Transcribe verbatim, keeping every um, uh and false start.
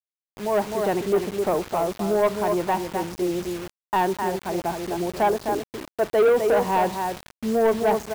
more estrogenic lipid profiles, more cardiovascular disease, and more cardiovascular mortality. But they also had more breast